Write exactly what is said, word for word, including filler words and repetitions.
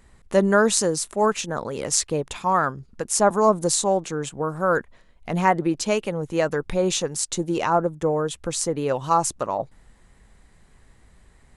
The nurses fortunately escaped harm, but several of the soldiers were hurt and had to be taken with the other patients to the out-of-doors Presidio Hospital.